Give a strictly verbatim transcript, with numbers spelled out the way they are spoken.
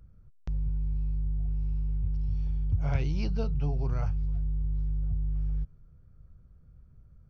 аида дура